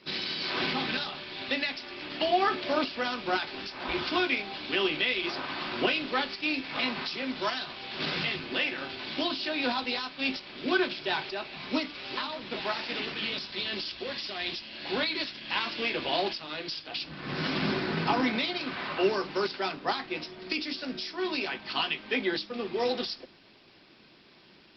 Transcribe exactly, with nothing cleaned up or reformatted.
Coming up, the next four first-round brackets, including Willie Mays, Wayne Gretzky, and Jim Brown. And later, we'll show you how the athletes would have stacked up without the bracket of E S P N Sports Science Greatest Athlete of All Time special. Our remaining four first-round brackets feature some truly iconic figures from the world of sports.